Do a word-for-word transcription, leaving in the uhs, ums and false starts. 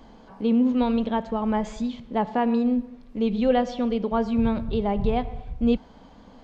Les mouvements migratoires massifs, la famine, les violations des droits humains et la guerre n'est